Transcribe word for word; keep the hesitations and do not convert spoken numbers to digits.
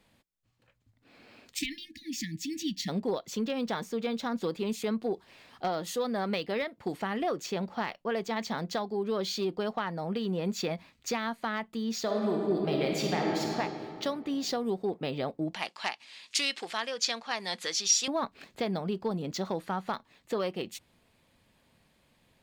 全民共享经济成果，行政院长苏贞昌昨天宣布，呃，说呢，每个人普发六千块，为了加强照顾弱势，规划农历年前加发低收入户每人七百五十块，中低收入户每人五百块。至于普发六千块呢，则是希望在农历过年之后发放，作为给